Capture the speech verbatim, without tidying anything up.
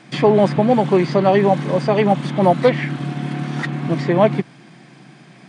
chaud en ce moment, donc ça arrive en, ça arrive en plus qu'on en pêche. Donc c'est vrai qu'il